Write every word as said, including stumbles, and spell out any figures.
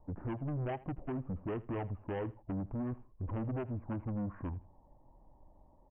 The Kevlar Marketplace is sat down beside Olympus and told him of his resolution.